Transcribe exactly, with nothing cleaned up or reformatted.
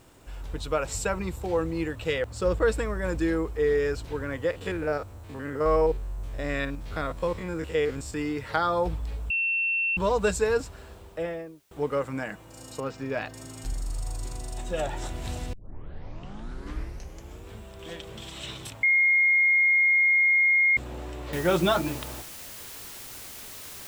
which is about a seventy-four meter cave. So the first thing we're gonna do is we're gonna get kitted up. We're gonna go and kind of poke into the cave and see how well this is, and we'll go from there. So let's do that. Test. Here goes nothing.